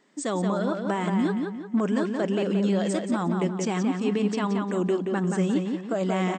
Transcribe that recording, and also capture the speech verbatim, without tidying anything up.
Dầu mỡ và nước, một lớp vật liệu nhựa rất mỏng được tráng phía bên trong đổ được bằng giấy, gọi là